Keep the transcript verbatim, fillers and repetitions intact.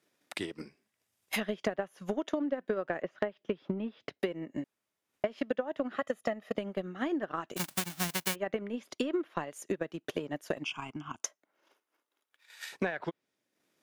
geben. Herr Richter, das Votum der Bürger ist rechtlich nicht bindend. Welche Bedeutung hat es denn für den Gemeinderat in Grünheide, der ja demnächst ebenfalls über die Pläne zu entscheiden hat? Naja, gut.